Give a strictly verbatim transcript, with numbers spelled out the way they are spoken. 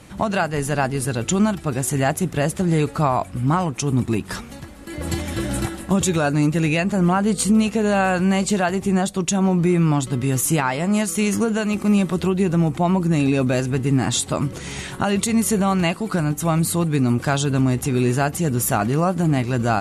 Od rada je zaradio za računar, pa ga seljaci predstavljaju kao malo čudnog lika. Očigledno inteligentan mladić nikada neće raditi nešto u čemu bi možda bio sjajan, jer se izgleda niko nije potrudio da mu pomogne ili obezbedi nešto. Ali čini se da on ne kuka nad svojom sudbinom, kaže da mu je civilizacija dosadila, da ne gleda